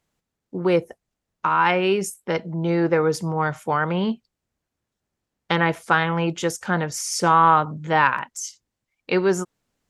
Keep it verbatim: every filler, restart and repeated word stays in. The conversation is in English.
with eyes that knew there was more for me. And I finally just kind of saw that. It was